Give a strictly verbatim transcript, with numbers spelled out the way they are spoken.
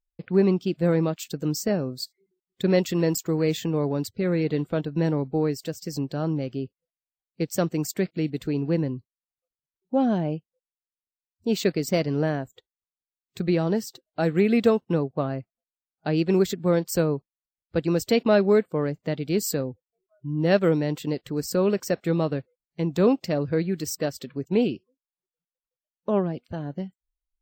Women keep very much to themselves. To mention menstruation or one's period in front of men or boys just isn't done, Meggie. It's something strictly between women." "Why?" He shook his head and laughed. "To be honest, I really don't know why. I even wish it weren't so. But you must take my word for it that it is so. Never mention it to a soul except your mother, and don't tell her you discussed it with me." "All right, Father."